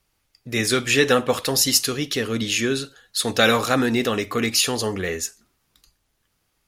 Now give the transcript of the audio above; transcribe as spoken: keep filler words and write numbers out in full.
Des objets d'importance historique et religieuse sont alors ramenés dans les collections anglaises.